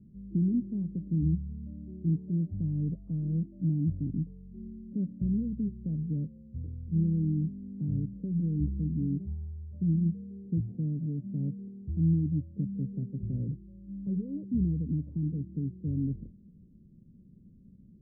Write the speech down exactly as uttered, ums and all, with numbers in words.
Human trafficking and suicide are mentioned. So if any of these subjects really are triggering for you, please take care of yourself and maybe skip this episode. I will let you know that my conversation with